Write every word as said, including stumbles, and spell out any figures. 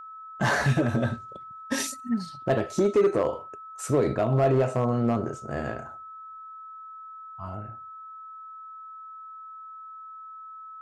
なんか聞いてると、すごい頑張り屋さんなんですね。はい。